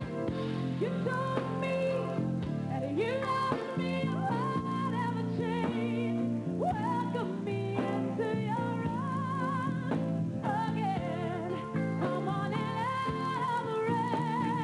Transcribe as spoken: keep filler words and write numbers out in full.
You told me that you love me, I'll never change. Welcome me into your arms again. Come on in.